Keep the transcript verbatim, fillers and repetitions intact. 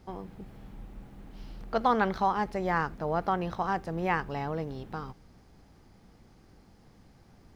อ๋อก็ตอนนั้นเขาอาจจะอยากแต่ว่าตอนนี้เขาอาจจะไม่อยากแล้วอะไรอย่างนี้เปล่า